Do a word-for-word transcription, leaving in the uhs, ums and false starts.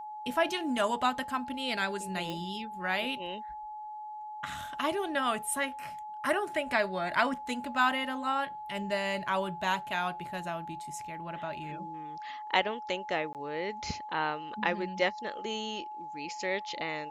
if I didn't know about the company and I was Mm-hmm. naive, right? Mm-hmm. I don't know. It's like I don't think I would. I would think about it a lot and then I would back out because I would be too scared. What about you? Mm, I don't think I would. Um, I would Mm-hmm. definitely research and